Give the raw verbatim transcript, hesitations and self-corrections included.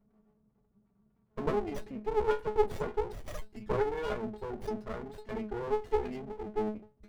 Among these people were fellow cyclists, Steve Gardner, I himself sometimes, Kenny Gore, Kennedy, and Bowie.